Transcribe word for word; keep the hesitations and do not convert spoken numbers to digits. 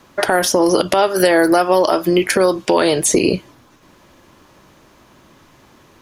parcels above their level of neutral buoyancy.